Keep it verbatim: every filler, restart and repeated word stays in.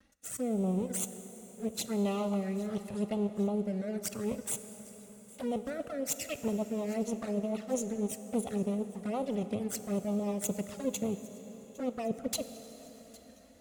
ceilings, which are now unearthed even among the monsters. And the Bourbons' treatment of wives by their husbands is either guarded against by the laws of the country or by particular